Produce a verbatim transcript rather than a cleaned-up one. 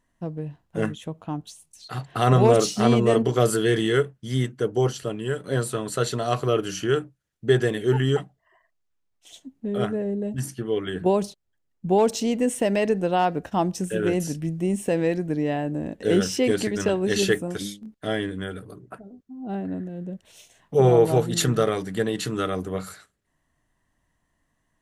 Tabii Heh. tabii çok kampçıdır. Ha- Hanımlar Borç hanımlar bu yiğidin gazı veriyor. Yiğit de borçlanıyor. En son saçına aklar düşüyor. Bedeni ölüyor. Heh, öyle öyle. mis gibi oluyor. Borç borç yiğidin semeridir abi. Kamçısı Evet. değildir. Bildiğin semeridir yani. Evet, Eşek gibi gerçekten öyle. Eşektir. çalışırsın. Aynen öyle vallahi. Aynen öyle. Of of, Vallahi içim billahi. daraldı. Gene içim daraldı bak.